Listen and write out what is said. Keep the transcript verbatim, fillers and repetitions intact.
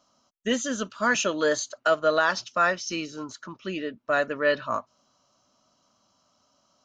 This is a partial list of the last five seasons completed by the Red Hawks.